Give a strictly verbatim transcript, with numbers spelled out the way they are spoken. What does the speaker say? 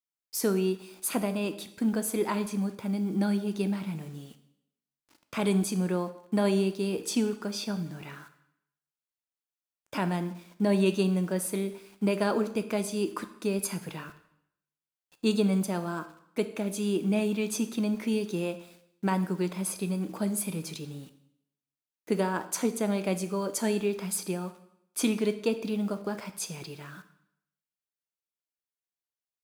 소위 사단의 깊은 것을 알지 못하는 너희에게 말하노니 다른 짐으로 너희에게 지울 것이 없노라. 다만 너희에게 있는 것을 내가 올 때까지 굳게 잡으라. 이기는 자와 끝까지 내 일을 지키는 그에게 만국을 다스리는 권세를 주리니 그가 철장을 가지고 저희를 다스려 질그릇 깨뜨리는 것과 같이 하리라.